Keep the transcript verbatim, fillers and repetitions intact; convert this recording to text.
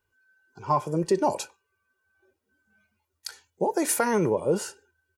and half of them did not. What they found was